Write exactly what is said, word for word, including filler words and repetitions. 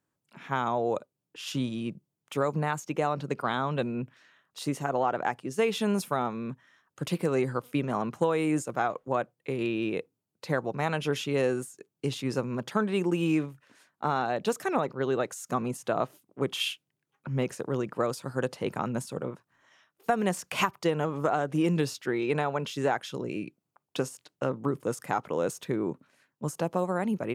how she drove Nasty Gal into the ground, and she's had a lot of accusations from particularly her female employees about what a terrible manager she is, issues of maternity leave, uh, just kind of like really like scummy stuff, which makes it really gross for her to take on this sort of feminist captain of uh, the industry, you know, when she's actually just a ruthless capitalist who will step over anybody.